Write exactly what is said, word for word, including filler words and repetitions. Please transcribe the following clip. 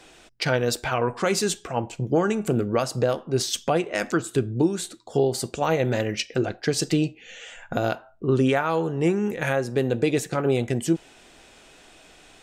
China's power crisis prompts warning from the Rust Belt despite efforts to boost coal supply and manage electricity. Uh, Liaoning has been the biggest economy and consumer